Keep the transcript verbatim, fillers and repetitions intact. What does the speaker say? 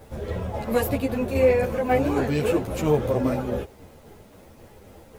У вас такі думки про майно? Ну, якщо чого про майно?